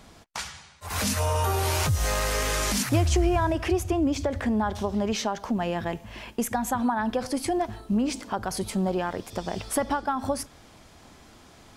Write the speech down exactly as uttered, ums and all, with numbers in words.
Երգչուհի Անի Քրիստին միշտ էլ քննարկվողների շարքում է եղել, իսկ անսահման անկեղծությունը միշտ հակասությունների առիթ տվել։ Սեփական խոսք